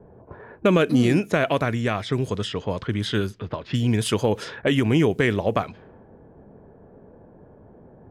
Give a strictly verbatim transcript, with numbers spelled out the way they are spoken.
那么您在澳大利亚生活的时候啊，特别是早期移民的时候，哎，有没有被老板